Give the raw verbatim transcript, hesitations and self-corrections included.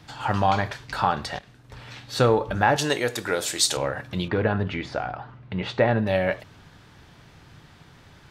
harmonic content. So imagine that you're at the grocery store and you go down the juice aisle and you're standing there